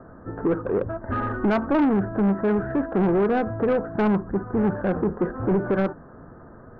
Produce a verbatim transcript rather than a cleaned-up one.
успеха. Напомню, что Михаил Шишкин — лауреат трех самых престижных российских литератур.